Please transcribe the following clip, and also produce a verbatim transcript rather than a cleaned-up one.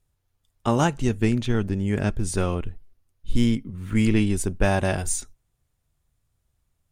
Unlike the Avenger of the new episode, he really is a badass.